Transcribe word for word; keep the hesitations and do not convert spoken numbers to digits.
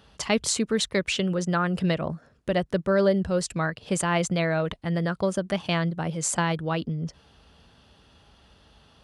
Typed superscription was non-committal, but at the Berlin postmark his eyes narrowed and the knuckles of the hand by his side whitened.